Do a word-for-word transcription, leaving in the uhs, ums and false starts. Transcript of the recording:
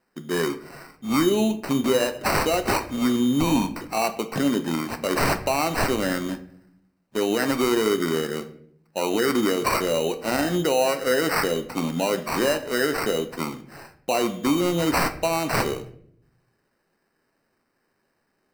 today. You can get such unique opportunities by sponsoring the Renegade Aviator, our radio show, and our air show team, our jet air show team, by being a sponsor.